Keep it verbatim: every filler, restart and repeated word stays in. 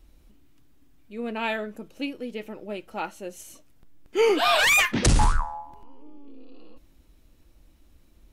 You and I are in completely different weight classes.